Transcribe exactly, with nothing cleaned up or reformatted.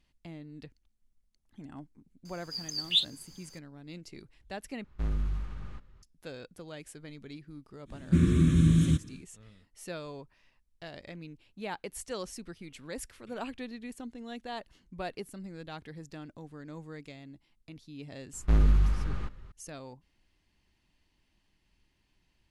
and, you know, whatever kind of nonsense he's going to run into. That's going to the the likes of anybody who grew up on Earth in the sixties. Mm. So, uh, I mean, yeah, it's still a super huge risk for the Doctor to do something like that, but it's something the Doctor has done over and over again, and he has lived through. So